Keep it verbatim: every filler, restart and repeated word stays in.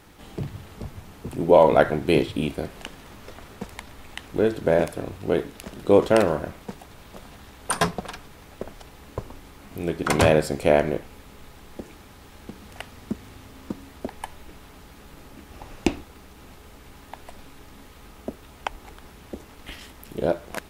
You walk like a bitch, Ethan. Where's the bathroom? Wait, go turn around. Look at the Madison cabinet. Yep.